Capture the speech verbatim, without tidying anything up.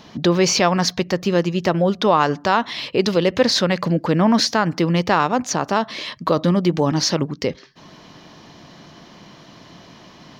dove si ha un'aspettativa di vita molto alta e dove le persone comunque, nonostante un'età avanzata, godono di buona salute.